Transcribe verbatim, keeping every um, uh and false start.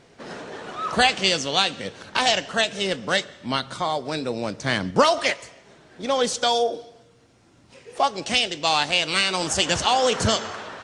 Crackheads are like that. I had a crackhead break my car window one time. Broke it. You know what he stole? Fucking candy bar I had lying on the seat. That's all he took.